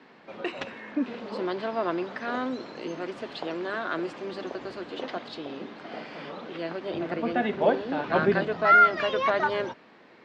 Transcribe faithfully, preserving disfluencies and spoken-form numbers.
Že manželova maminka je velice příjemná a myslím, že do této soutěže patří. Je hodně inteligentní a každopádně, každopádně